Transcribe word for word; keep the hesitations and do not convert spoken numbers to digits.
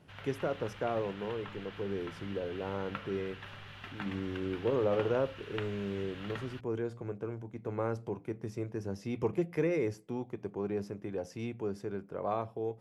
que está atascado, ¿no? Y que no puede seguir adelante. Y bueno, la verdad, eh, no sé si podrías comentarme un poquito más por qué te sientes así, por qué crees tú que te podrías sentir así, puede ser el trabajo.